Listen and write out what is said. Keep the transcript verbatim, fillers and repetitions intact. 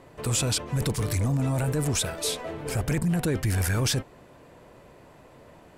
σας με το προτινόμενο ραντεβού σας. Θα πρέπει να το επιβεβαιώσετε